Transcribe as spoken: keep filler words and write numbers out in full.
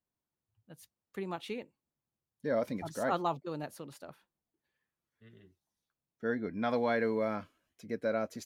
that's pretty much it. Yeah, I think it's I, great. I love doing that sort of stuff. Mm-hmm. Very good. Another way to uh, to get that artistic